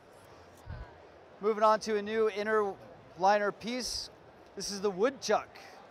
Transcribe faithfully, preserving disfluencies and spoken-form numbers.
Moving on to a new inner liner piece. This is the Woodchuck.